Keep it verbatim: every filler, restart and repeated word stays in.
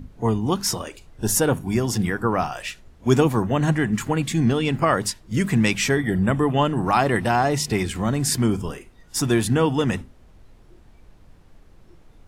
or looks like, the set of wheels in your garage. With over one hundred twenty-two million parts, you can make sure your number one ride or die stays running smoothly, so there's no limit